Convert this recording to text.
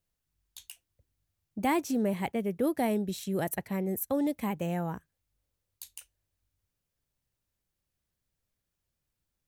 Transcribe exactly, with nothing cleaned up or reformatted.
Daji mai haɗe da dogayen bishiyu a tsakanin tsaunuka da yawa.